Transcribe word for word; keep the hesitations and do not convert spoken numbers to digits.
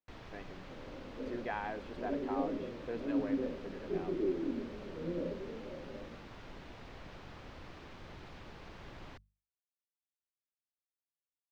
Thinking, two guys just out of college. There's no way they figured it out.